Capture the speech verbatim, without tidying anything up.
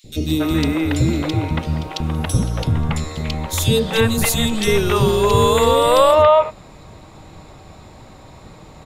সেদিন ছিল